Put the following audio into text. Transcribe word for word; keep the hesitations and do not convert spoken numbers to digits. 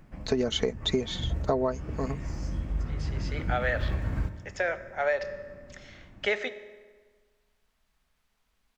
Esto ya sé, sí, es, está guay. Uh-huh. Sí, sí, sí. A ver. Esta, a ver. ¿Qué fi